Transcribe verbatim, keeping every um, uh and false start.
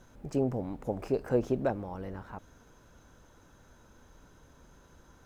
จริงผมผมเคยคิดแบบหมอเลยนะครับ